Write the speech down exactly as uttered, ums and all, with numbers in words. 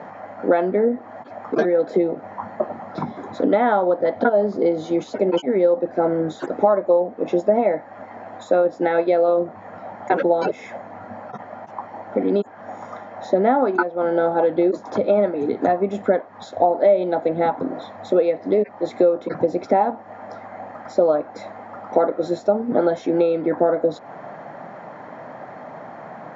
render material two. So now what that does is your second material becomes the particle, which is the hair. So it's now yellow, kind of bluish. Pretty neat. So now what you guys want to know how to do is to animate it. Now if you just press Alt A, nothing happens. So what you have to do is go to Physics tab, select Particle System, unless you named your particles.